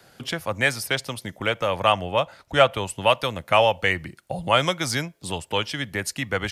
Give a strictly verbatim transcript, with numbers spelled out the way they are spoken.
А днес се срещам с Николета Аврамова, която е основател на Кала Бейби, онлайн магазин за устойчиви детски и бебешки